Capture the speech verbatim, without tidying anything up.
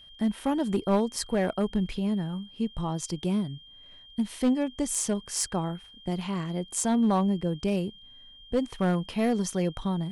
In front of the old square open piano, he paused again, and fingered the silk scarf that had, at some long ago date, been thrown carelessly upon it.